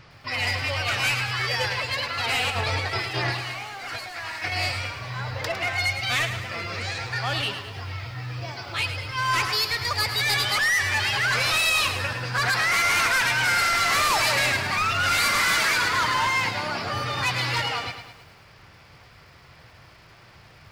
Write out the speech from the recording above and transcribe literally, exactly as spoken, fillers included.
Hah? Oli. Kasih itu tuh, kasih tadi kasih.